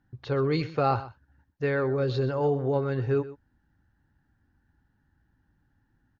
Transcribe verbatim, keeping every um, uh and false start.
Tarifa, there was an old woman who